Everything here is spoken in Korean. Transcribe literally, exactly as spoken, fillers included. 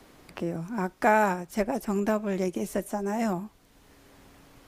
할게요. 아까 제가 정답을 얘기했었잖아요.